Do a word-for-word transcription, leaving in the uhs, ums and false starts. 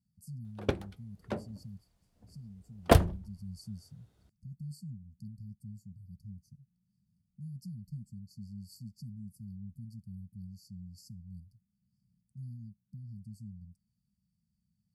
自然而然对投射下下午去玩这件事情，它都是我跟他专属他的特权。那这种特权其实是建立在我跟这个人关系上面的。那包含就是我们